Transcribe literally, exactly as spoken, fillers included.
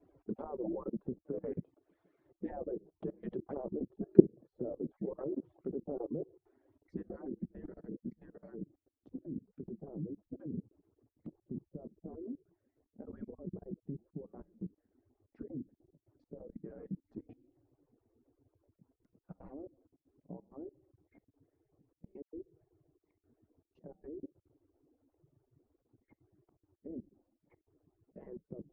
Department one to third. Now let's do Department two. So it's one for Department, zero, zero, zero, two for Department two. The subtotal, and we want to make this one drink. So we go D, R, I, N, K, N. And subtotal.